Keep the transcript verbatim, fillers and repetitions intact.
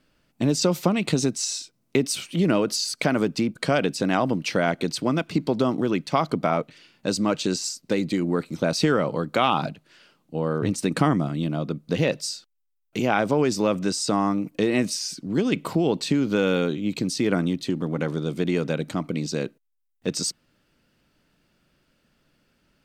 And it's so funny because it's, it's, you know, it's kind of a deep cut. It's an album track. It's one that people don't really talk about as much as they do Working Class Hero or God or Instant Karma, you know, the, the hits. Yeah, I've always loved this song. And it's really cool, too. The you can see it on YouTube or whatever, the video that accompanies it. It's a